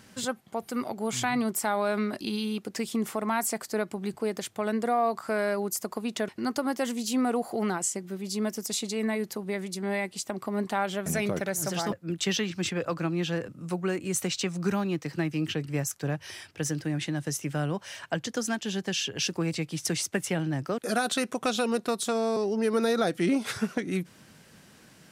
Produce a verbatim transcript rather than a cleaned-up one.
że po tym ogłoszeniu całym i po tych informacjach, które publikuje też Poland Rock, Woodstockowicze, no to my też widzimy ruch u nas. Jakby widzimy to, co się dzieje na YouTubie, widzimy jakieś tam komentarze, zainteresowanie. Zresztą cieszyliśmy się ogromnie, że w ogóle jesteście w gronie tych największych gwiazd, które prezentują się na festiwalu. Ale czy to znaczy, że też szykujecie jakieś coś specjalnego? Raczej pokażemy to, co umiemy najlepiej i